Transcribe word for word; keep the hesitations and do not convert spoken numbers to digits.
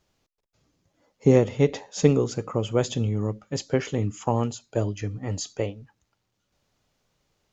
He had hit singles across Western Europe, especially in France, Belgium and Spain.